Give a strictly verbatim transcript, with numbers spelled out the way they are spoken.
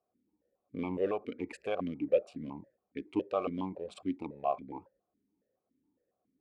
L'enveloppe externe du bâtiment est totalement construite en marbre.